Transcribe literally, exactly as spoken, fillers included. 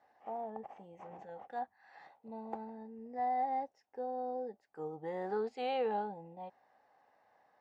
all seasons of God. Come on, let's go, let's go below zero and night.